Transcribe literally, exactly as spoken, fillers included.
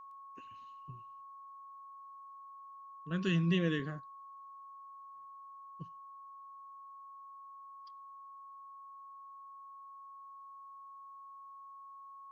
मैं तो हिंदी में देखा।